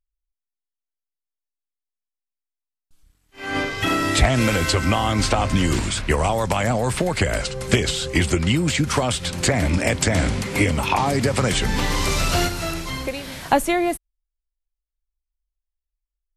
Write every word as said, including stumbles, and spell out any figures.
Ten minutes of non-stop news. Your hour-by-hour forecast. This is the news you trust ten at ten in high definition. A serious